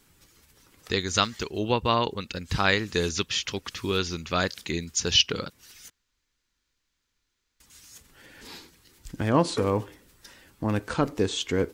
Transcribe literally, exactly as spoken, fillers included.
Der gesamte Oberbau und ein Teil der Substruktur sind weitgehend zerstört. I also want to cut this strip